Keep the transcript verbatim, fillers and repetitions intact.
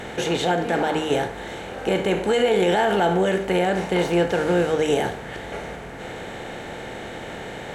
Y Santa María, que te puede llegar la muerte antes de otro nuevo día.